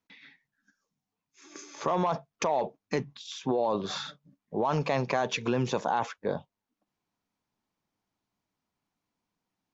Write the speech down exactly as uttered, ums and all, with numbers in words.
From atop its walls, one can catch a glimpse of Africa.